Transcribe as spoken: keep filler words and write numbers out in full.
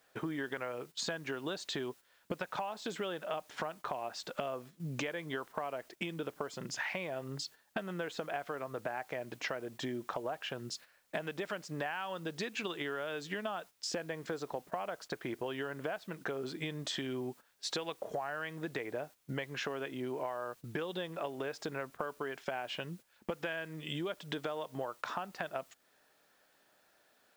who you're going to send your list to, but the cost is really an upfront cost of getting your product into the person's hands, and then there's some effort on the back end to try to do collections. And the difference now in the digital era is you're not sending physical products to people. Your investment goes into still acquiring the data, making sure that you are building a list in an appropriate fashion, but then you have to develop more content up